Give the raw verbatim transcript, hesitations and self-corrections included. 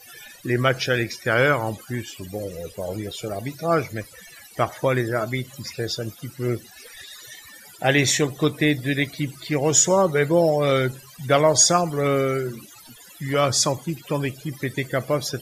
les matchs à l'extérieur. En plus, bon, on va pas revenir sur l'arbitrage, mais parfois les arbitres qui se laissent un petit peu aller sur le côté de l'équipe qui reçoit. Mais bon, euh, dans l'ensemble, euh, tu as senti que ton équipe était capable cette